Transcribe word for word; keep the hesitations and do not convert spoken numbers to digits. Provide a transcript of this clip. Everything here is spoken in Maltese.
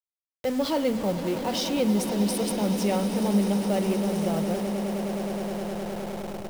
Imma ħalli nkompli għax jien nista' nissostanzja kemm għamilna affarijiet għaż-żgħażagħ.